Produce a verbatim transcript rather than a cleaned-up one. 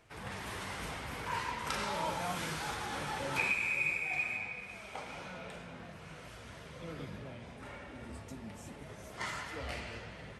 thirty-nine.